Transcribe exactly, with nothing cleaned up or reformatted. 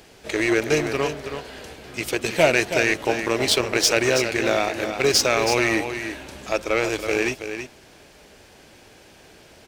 que viven dentro y festejar este compromiso empresarial que la empresa hoy, a través de Federico